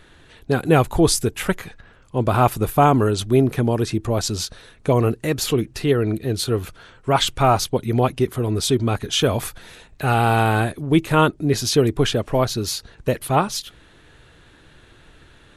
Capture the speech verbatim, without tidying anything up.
Now, now, of course, the trick on behalf of the farmer is when commodity prices go on an absolute tear and, and sort of rush past what you might get for it on the supermarket shelf, uh, we can't necessarily push our prices that fast.